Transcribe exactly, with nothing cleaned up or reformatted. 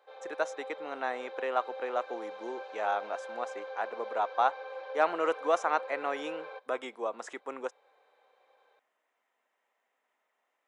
cerita sedikit mengenai perilaku-perilaku wibu. Ya nggak semua sih, ada beberapa yang menurut gue sangat annoying bagi gue, meskipun gue